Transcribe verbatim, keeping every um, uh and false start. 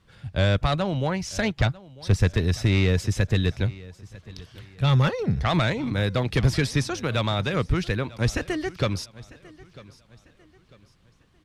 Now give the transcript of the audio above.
Euh, pendant au moins cinq ans, ce, ces, ces, ces satellites-là. Quand même! Quand même. Donc, parce que c'est ça, je me demandais un peu. J'étais là, un satellite comme ça.